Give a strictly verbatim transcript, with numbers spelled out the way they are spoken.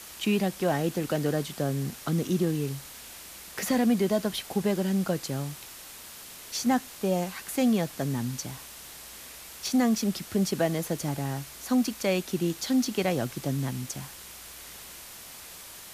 주일학교 아이들과 놀아주던 어느 일요일, 그 사람이 느닷없이 고백을 한 거죠. 신학대 학생이었던 남자. 신앙심 깊은 집안에서 자라 성직자의 길이 천직이라 여기던 남자.